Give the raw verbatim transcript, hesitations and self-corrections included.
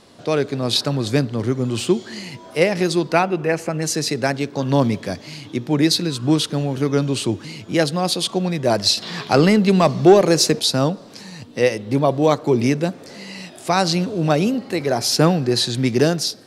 A história que nós estamos vendo no Rio Grande do Sul é resultado dessa necessidade econômica e por isso eles buscam o Rio Grande do Sul. E as nossas comunidades, além de uma boa recepção, é, de uma boa acolhida, fazem uma integração desses migrantes